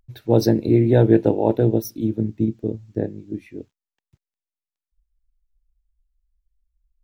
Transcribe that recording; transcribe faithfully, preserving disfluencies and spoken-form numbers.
It was an area where the water was even deeper than usual.